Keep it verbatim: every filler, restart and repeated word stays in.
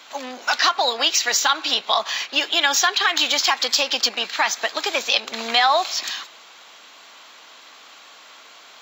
a couple of weeks for some people. You, you know, sometimes you just have to take it to be pressed. But look at this. It melts